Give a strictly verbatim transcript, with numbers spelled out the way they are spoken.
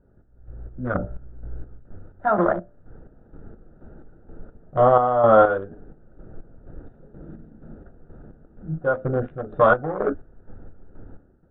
Yeah. Totally. Uh, definition of cyborg?